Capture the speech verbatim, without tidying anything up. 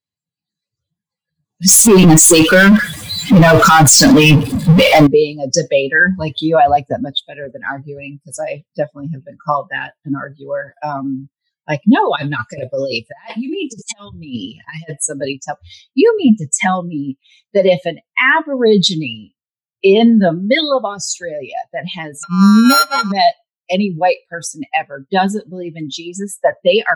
seeing a seeker, you know, constantly, and being a debater like you. I like that much better than arguing, because I definitely have been called that, an arguer. Um, like, no, I'm not going to believe that. You mean to tell me, I had somebody tell, you mean to tell me that if an Aborigine in the middle of Australia that has never met any white person ever doesn't believe in Jesus, that they are